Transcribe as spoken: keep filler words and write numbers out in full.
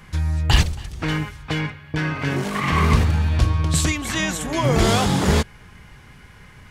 Seems this world